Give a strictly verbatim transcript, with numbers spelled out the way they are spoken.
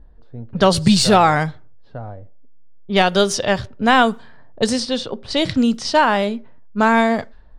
Dat, vind ik dat is bizar. Saai. saai. Ja, dat is echt... Nou, het is dus op zich niet saai, maar